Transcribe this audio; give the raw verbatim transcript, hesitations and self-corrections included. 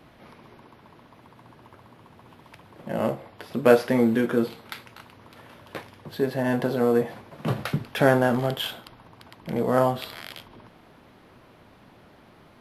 You know, it's the best thing to do because see his hand doesn't really turn that much anywhere else.